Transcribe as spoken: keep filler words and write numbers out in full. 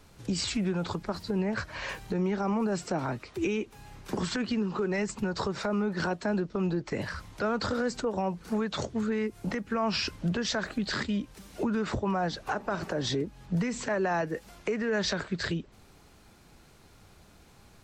issu de notre partenaire de Miramonde à Starac. Et pour ceux qui nous connaissent, notre fameux gratin de pommes de terre. Dans notre restaurant, vous pouvez trouver des planches de charcuterie ou de fromage à partager, des salades et de la charcuterie